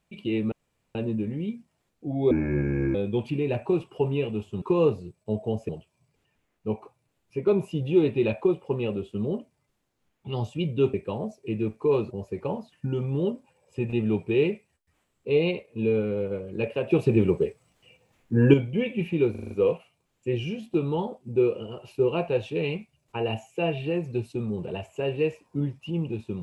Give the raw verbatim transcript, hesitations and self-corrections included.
qui est émané de lui, ou euh, dont il est la cause première de ce monde, cause en conséquence. Donc, c'est comme si Dieu était la cause première de ce monde, et ensuite, de conséquences, et de cause-conséquence, le monde s'est développé et le, la créature s'est développée. Le but du philosophe, c'est justement de se rattacher à la sagesse de ce monde, à la sagesse ultime de ce monde.